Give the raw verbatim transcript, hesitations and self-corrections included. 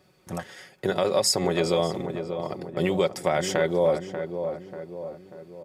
Én azt hiszem, hogy ez a, a nyugat válsága